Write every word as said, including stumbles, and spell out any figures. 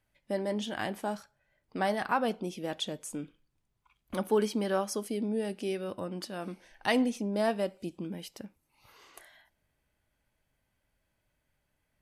wenn Menschen einfach meine Arbeit nicht wertschätzen, obwohl ich mir doch so viel Mühe gebe und ähm, eigentlich einen Mehrwert bieten möchte.